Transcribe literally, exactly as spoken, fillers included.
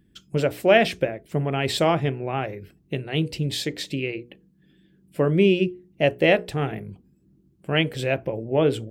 was a flashback from when I saw him live in nineteen sixty-eight. For me, at that time, Frank Zappa was